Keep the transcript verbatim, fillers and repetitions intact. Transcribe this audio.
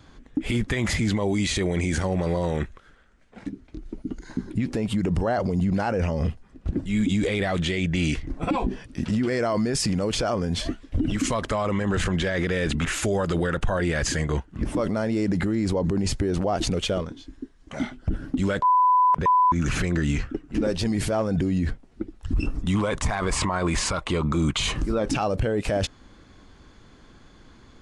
He thinks he's Moesha when he's home alone. You think you the brat when you not at home. You you ate out J D. Oh. You ate out Missy, no challenge. You fucked all the members from Jagged Edge before the Where the Party At single. You fucked ninety-eight degrees while Britney Spears watched, no challenge. You let finger you. You let Jimmy Fallon do you. You let Tavis Smiley suck your gooch. You let Tyler Perry cash.